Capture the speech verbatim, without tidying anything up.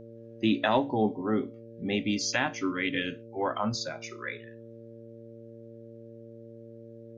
The alkyl group may be saturated or unsaturated.